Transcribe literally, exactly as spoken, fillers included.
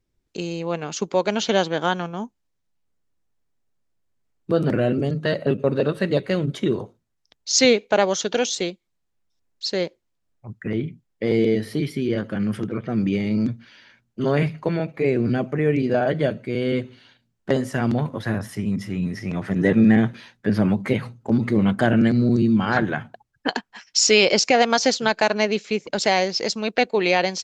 Y bueno, supongo que no serás vegano, ¿no? Bueno, realmente el cordero sería que un chivo. Sí, para vosotros sí, sí. Ok. Eh, sí, sí, acá nosotros también no es como que una prioridad, ya que pensamos, o sea, sin, sin, sin ofender ni nada, pensamos que es como que una carne muy mala. Sí, es que además es una carne difícil, o sea, es, es muy peculiar